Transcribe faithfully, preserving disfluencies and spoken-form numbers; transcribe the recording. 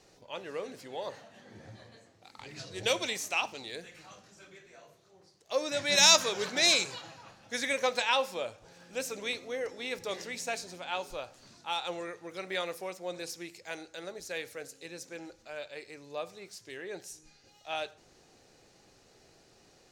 On your own if you want. Nobody's stopping you. Oh, they'll be at Alpha with me. Because you're going to come to Alpha. Listen, we we're, we have done three sessions of Alpha. Uh, and we're we're going to be on our fourth one this week. And, and let me say, friends, it has been a, a, a lovely experience. Uh,